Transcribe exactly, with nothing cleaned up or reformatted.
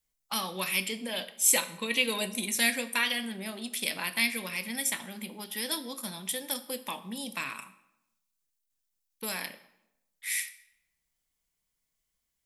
哦，我还真的想过这个问题，虽然说八竿子没有一撇吧，但是我还真的想过这个问题。我觉得我可能真的会保密吧。对，是